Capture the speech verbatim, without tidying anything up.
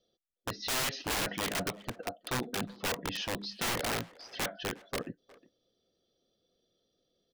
The series largely adopted a two- and four-issue story arc structure for it.